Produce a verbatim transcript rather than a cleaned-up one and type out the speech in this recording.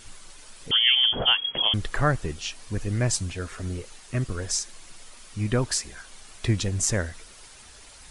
and Carthage with a messenger from the Empress Eudoxia to Genseric.